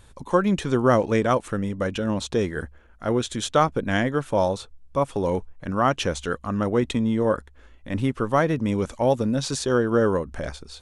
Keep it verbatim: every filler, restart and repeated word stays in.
According to the route laid out for me by General Stager, I was to stop at Niagara Falls, Buffalo, and Rochester on my way to New York, and he provided me with all the necessary railroad passes.